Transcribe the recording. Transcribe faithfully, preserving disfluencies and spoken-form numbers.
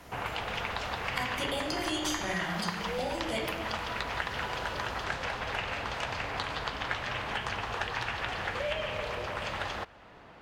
At the end of each round, all but